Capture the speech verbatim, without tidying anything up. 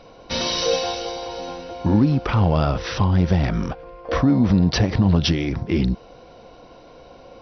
Repower five M, proven technology in